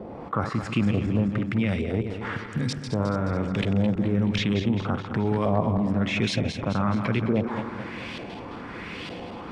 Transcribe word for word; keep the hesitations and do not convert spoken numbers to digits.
klasickým rozdílem pípni a jeď. Z Brně, kdy jenom přivezím kartu a o nic dalšího se nestarám. Tady bude